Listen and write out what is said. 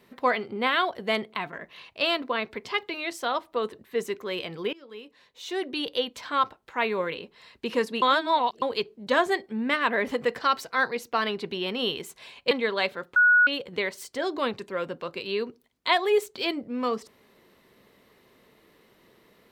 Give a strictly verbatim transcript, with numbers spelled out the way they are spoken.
important now than ever, and why protecting yourself, both physically and legally, should be a top priority. Because we all know it doesn't matter that the cops aren't responding to B and Es. In your life or property, they're still going to throw the book at you, at least in most